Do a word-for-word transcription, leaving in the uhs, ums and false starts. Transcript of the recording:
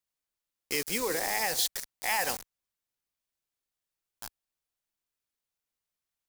If you were to ask Adam,